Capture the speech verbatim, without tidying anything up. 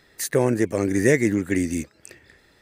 stone से पांगरी दे के जुड़ कड़ी दी